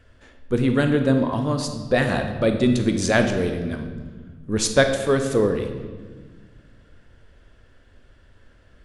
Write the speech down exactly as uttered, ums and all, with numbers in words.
But he rendered them almost bad by dint of exaggerating them. Respect for authority.